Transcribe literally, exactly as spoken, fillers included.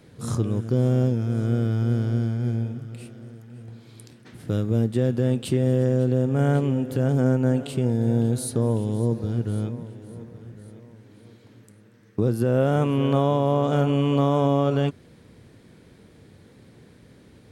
خلقك فوجدك لما امتهنك صابرا وزعمنا أن لك